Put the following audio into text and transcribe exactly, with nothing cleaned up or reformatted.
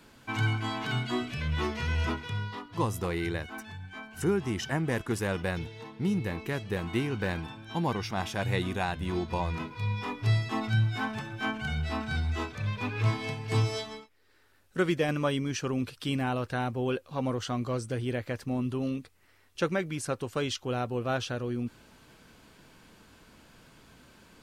Gazdaélet. Föld és ember közelben, minden kedden délben, a Marosvásárhelyi Rádióban. Röviden mai műsorunk kínálatából hamarosan gazdahíreket mondunk. Csak megbízható faiskolából vásároljunk